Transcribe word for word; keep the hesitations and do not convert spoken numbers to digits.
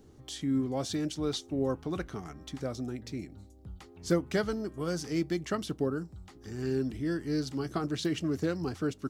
to Los Angeles for Politicon twenty nineteen. So Kevin was a big Trump supporter, and here is my conversation with him, my first